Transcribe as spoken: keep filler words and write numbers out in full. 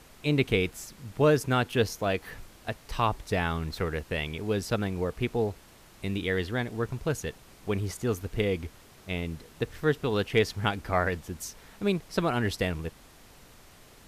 indicates was not just like a top-down sort of thing. It was something where people in the areas around it were complicit. When he steals the pig, and the first people to chase him are not guards, it's, I mean, somewhat understandable.